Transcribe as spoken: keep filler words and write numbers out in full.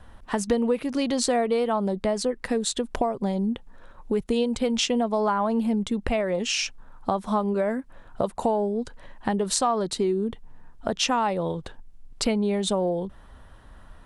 has been wickedly deserted on the desert coast of Portland, with the intention of allowing him to perish of hunger, of cold, and of solitude, a child, ten years old.